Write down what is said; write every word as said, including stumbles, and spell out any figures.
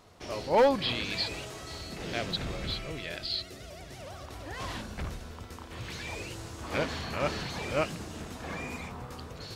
Oh, oh, jeez. That was close. Oh, yes. Uh, uh, uh.